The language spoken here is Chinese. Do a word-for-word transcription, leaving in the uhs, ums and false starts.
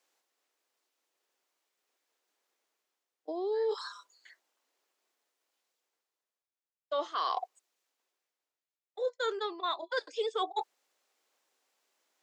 哦，都好。哦，真的吗？我有听说过